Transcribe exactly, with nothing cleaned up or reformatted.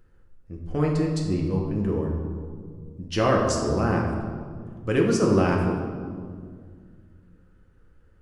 and pointed to the open door. Jarvis laughed, but it was a laugh of